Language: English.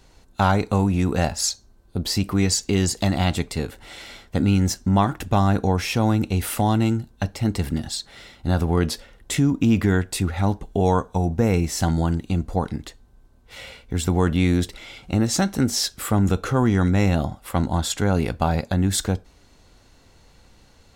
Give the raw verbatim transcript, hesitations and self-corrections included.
I O U S. Obsequious is an adjective. That means marked by or showing a fawning attentiveness. In other words, too eager to help or obey someone important. Here's the word used in a sentence from the Courier Mail from Australia by Anuska.